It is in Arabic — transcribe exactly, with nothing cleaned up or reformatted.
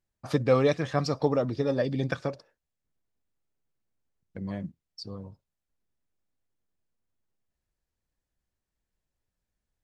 في الدوريات الخمسه الكبرى قبل كده اللعيب اللي انت اخترته؟ تمام، سؤال.